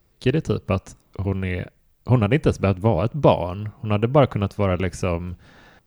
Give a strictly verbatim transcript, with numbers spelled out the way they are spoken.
är det typ att hon är hon hade inte ens behövt vara ett barn. Hon hade bara kunnat vara liksom